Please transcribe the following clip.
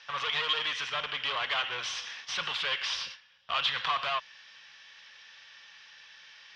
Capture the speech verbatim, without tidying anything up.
I was like, hey ladies, it's not a big deal, I got this. Simple fix. Audrey can pop out.